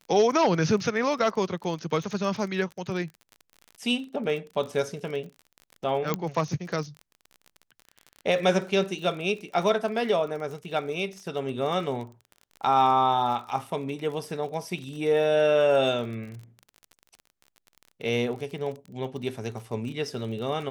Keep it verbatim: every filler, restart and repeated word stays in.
Ou não, né? Você não precisa nem logar com a outra conta. Você pode só fazer uma família com a conta daí. Sim, também. Pode ser assim também. Então... É o que eu faço aqui em casa. É, mas é porque antigamente... Agora tá melhor, né? Mas antigamente, se eu não me engano, a, a família você não conseguia... É, o que é que não, não podia fazer com a família, se eu não me engano?